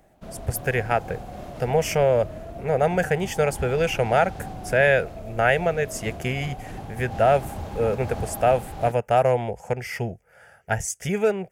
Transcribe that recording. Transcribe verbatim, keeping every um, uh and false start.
спостерігати. Тому що ну, нам механічно розповіли, що Марк – це найманець, який віддав, ну, типу, став аватаром Хоншу. А Стівен